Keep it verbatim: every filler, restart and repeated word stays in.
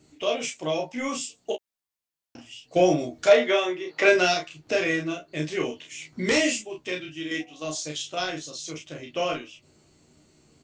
territórios próprios, como Kaigang, Krenak, Terena, entre outros. Mesmo tendo direitos ancestrais a seus territórios,